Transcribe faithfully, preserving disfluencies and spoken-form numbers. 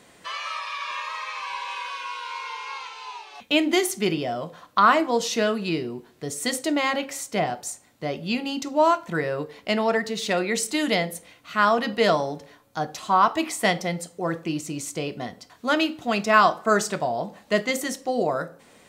In this video, I will show you the systematic steps that you need to walk through in order to show your students how to build a topic sentence or thesis statement. Let me point out, first of all, that this is for